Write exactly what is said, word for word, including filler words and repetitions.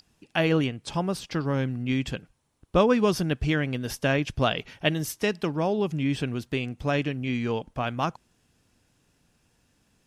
alien Thomas Jerome Newton. Bowie wasn't appearing in the stage play, and instead the role of Newton was being played in New York by Michael